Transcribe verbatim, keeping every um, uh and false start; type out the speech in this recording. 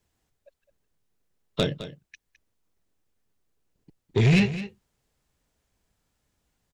はい。え